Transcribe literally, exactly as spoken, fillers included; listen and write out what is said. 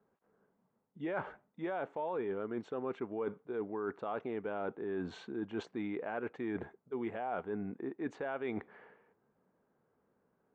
Yeah, yeah, I follow you. I mean, so much of what uh, we're talking about is uh, just the attitude that we have, and i- it's having